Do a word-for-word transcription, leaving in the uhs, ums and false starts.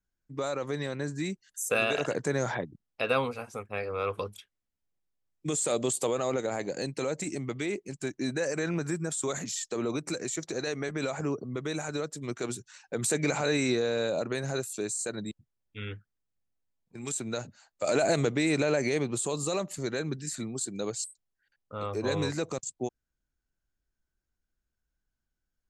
بقى رافينيا والناس دي بس من غير تاني حاجه. اداؤه مش احسن حاجه بقاله فتره. بص بص طب انا اقول لك على حاجه. انت دلوقتي امبابي، انت ده ريال مدريد نفسه وحش. طب لو جيت لا- شفت اداء امبابي لوحده، امبابي لحد دلوقتي مك- مسجل حوالي آه، اربعين هدف في السنه دي، امم. الموسم ده. فلا امبابي لا لا جامد، بس هو اتظلم في ريال مدريد في الموسم ده بس. اه ريال هو. مدريد لو كان